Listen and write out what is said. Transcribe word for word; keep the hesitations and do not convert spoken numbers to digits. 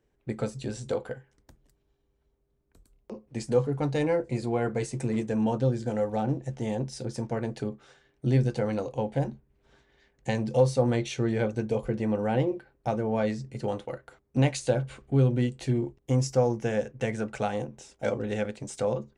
because it uses Docker. This Docker container is where basically the model is going to run at the end. So it's important to leave the terminal open and also make sure you have the Docker daemon running. Otherwise, it won't work. Next step will be to install the DexUp client. I already have it installed.